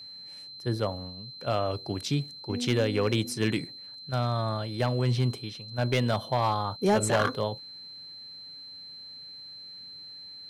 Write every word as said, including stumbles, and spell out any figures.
这种呃古迹古迹的游历之旅。嗯、那一样温馨提醒，那边的话比较多。